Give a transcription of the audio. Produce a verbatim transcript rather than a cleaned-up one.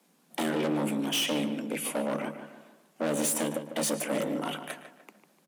and remove a machine before registered as a trademark.